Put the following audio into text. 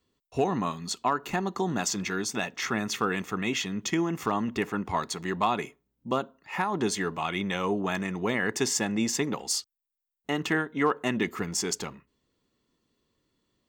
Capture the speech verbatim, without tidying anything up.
Hormones are chemical messengers that transfer information to and from different parts of your body. But how does your body know when and where to send these signals? Enter your endocrine system.